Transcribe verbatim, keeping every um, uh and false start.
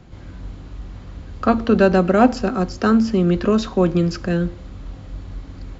как туда добраться от станции метро сходненская